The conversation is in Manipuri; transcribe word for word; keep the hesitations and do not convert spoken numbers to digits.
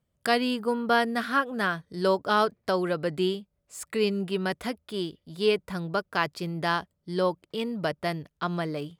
ꯀꯔꯤꯒꯨꯝꯕ ꯅꯍꯥꯛꯅ ꯂꯣꯒ ꯑꯥꯎꯠ ꯇꯧꯔꯕꯗꯤ, ꯁꯀ꯭ꯔꯤꯟꯒꯤ ꯃꯊꯛꯀꯤ ꯌꯦꯠ ꯊꯪꯕ ꯀꯥꯆꯤꯟꯗ ꯂꯣꯒ ꯏꯟ ꯕꯇꯟ ꯑꯃ ꯂꯩ꯫